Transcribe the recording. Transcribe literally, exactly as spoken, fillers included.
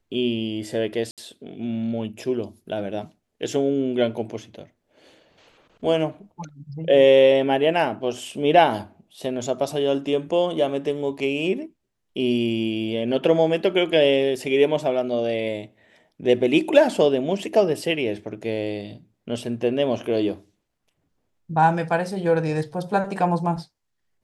y se ve que es muy chulo, la verdad. Es un gran compositor. Bueno, Sí. eh, Mariana, pues mira, se nos ha pasado ya el tiempo, ya me tengo que ir y en otro momento creo que seguiremos hablando de, de películas o de música o de series, porque nos entendemos, creo yo. Va, me parece, Jordi. Después platicamos más.